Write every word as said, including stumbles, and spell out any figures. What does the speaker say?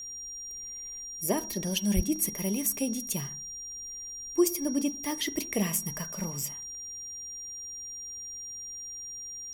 Завтра должно родиться королевское дитя. Пусть оно будет так же прекрасно, как Роза.